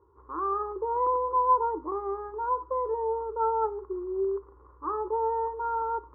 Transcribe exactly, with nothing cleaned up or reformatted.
I dare not, I dare not to do thy will. I dare not